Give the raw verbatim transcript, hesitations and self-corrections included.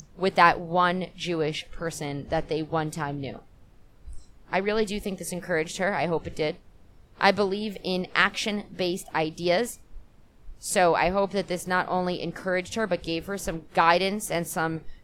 with that one Jewish person that they one time knew. I really do think this encouraged her. I hope it did. I believe in action-based ideas. So I hope that this not only encouraged her, but gave her some guidance and some